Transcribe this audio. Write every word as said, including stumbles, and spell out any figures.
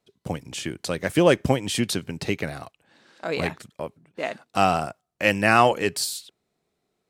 point and shoots. Like I feel like point and shoots have been taken out. Oh yeah, like, dead. Uh, and now it's